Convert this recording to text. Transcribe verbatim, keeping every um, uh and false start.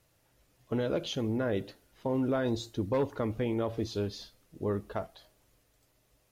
On election night, phone lines to both campaign offices were cut.